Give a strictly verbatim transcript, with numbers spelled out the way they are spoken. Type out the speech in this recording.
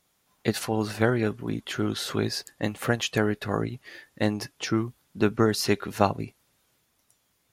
It flows variably through Swiss and French territory and through the Bersic Valley.